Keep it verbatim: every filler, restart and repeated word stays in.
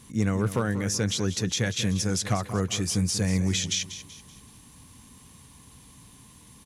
you know, referring essentially to Chechens as cockroaches and saying we should sh-